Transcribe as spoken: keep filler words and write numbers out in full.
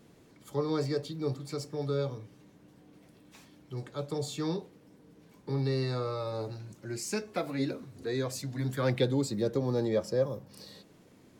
Frelon asiatique dans toute sa splendeur. Donc attention, on est euh, le sept avril. D'ailleurs, si vous voulez me faire un cadeau, c'est bientôt mon anniversaire.